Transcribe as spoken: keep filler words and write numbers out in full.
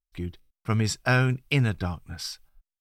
rescued from his own inner darkness